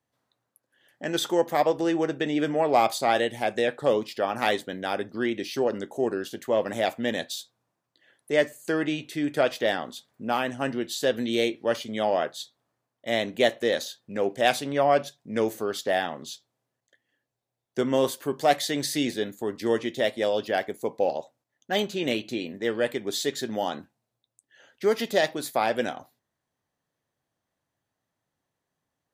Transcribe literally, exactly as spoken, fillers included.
And the score probably would have been even more lopsided had their coach, John Heisman, not agreed to shorten the quarters to twelve and a half minutes. They had thirty-two touchdowns, nine hundred seventy-eight rushing yards. And get this, no passing yards, no first downs. The most perplexing season for Georgia Tech Yellow Jacket football. nineteen eighteen, their record was six and one. Georgia Tech was five and oh.